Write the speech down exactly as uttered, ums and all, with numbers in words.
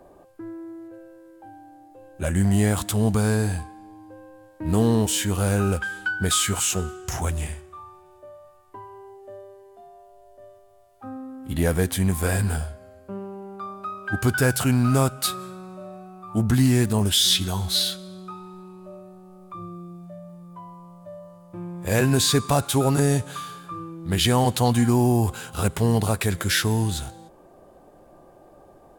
La lumière tombait, non sur elle, mais sur son poignet. Il y avait une veine, ou peut-être une note, oubliée dans le silence. Elle ne s'est pas tournée, mais j'ai entendu l'eau répondre à quelque chose.